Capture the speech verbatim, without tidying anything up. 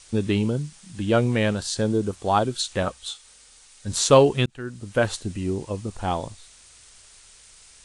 The demon, the young man ascended a flight of steps, and so entered the vestibule of the palace.